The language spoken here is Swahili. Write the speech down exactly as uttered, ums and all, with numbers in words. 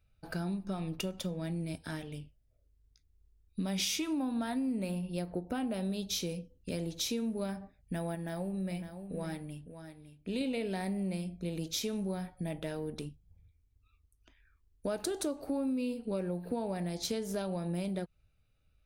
akampa mtoto wa nne ale. Mashimo manne ya kupanda miche yalichimbwa na wanaume wane. Lile la nne lilichimbwa na Daudi. Watoto kumi waliokuwa wanacheza wameenda